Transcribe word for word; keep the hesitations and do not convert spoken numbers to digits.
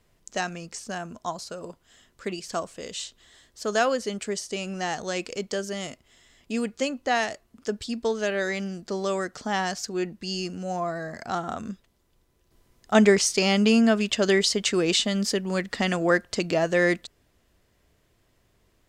that makes them also pretty selfish. So that was interesting that, like, it doesn't, you would think that the people that are in the lower class would be more um, understanding of each other's situations and would kind of work together.